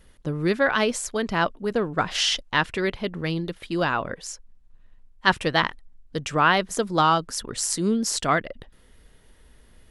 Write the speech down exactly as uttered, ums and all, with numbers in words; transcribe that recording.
The river ice went out with a rush after it had rained a few hours. After that, the drives of logs were soon started.